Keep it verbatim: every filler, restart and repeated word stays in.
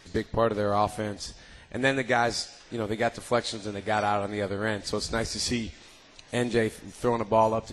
big part of their offense. And then the guys, you know, they got deflections and they got out on the other end. So it's nice to see N J throwing the ball up to